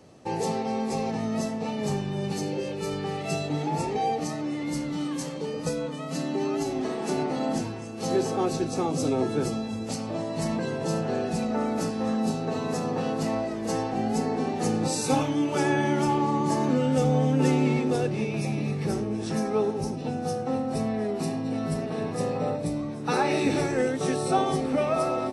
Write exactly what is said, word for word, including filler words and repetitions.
Here's Usher Thompson on fiddle. Somewhere on a lonely, muddy country road, I heard your song crow.